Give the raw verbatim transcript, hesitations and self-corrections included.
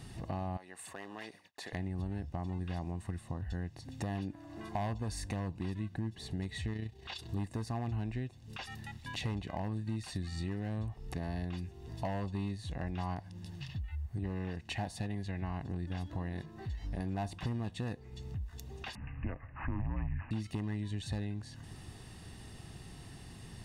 uh, your frame rate to any limit, but I'm gonna leave it at one forty-four hertz. Then all the scalability groups, make sure leave this on one hundred. Change all of these to zero. Then all of these are not, your chat settings are not really that important, and that's pretty much it. Yeah. These gamer user settings.